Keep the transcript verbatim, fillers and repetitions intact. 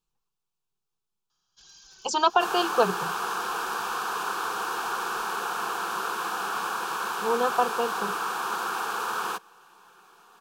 Es una parte del cuerpo. Una parte del cuerpo.